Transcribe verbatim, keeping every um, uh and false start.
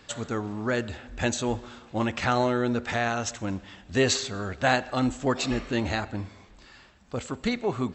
with a red pencil on a calendar in the past when this or that unfortunate thing happened. But for people who